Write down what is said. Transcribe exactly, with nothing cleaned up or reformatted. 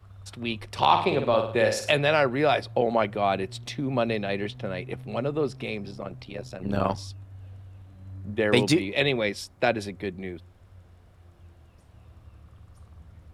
week talking about this, and then I realized, oh my God, it's two Monday Nighters tonight. If one of those games is on T S N no. Plus, there they will do- be. Anyways, that is a good news.